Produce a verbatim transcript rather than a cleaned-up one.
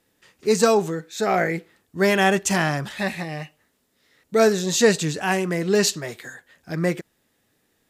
It's over. Sorry. Ran out of time. Brothers and sisters, I am a list maker. I make